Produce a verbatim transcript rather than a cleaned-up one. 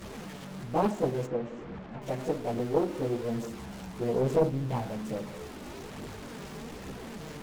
Bus services affected by the road closures will also be directed.